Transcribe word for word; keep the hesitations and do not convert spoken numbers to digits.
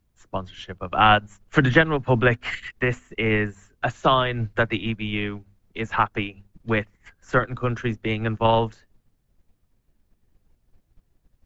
sponsorship of ads. For the general public, this is a sign that the E B U is happy with certain countries being involved